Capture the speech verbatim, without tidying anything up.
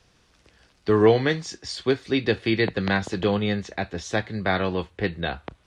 The Romans swiftly defeated the Macedonians at the Second Battle of Pydna.